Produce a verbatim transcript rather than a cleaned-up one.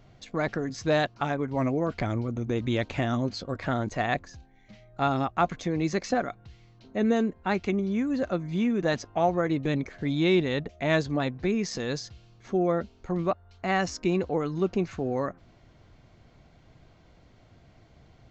records that I would want to work on, whether they be accounts or contacts, uh, opportunities, et cetera. And then I can use a view that's already been created as my basis for asking or looking for